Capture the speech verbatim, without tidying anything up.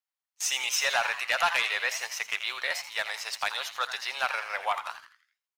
S'inicia la retirada gairebé sense queviures i amb els espanyols protegint la rereguarda.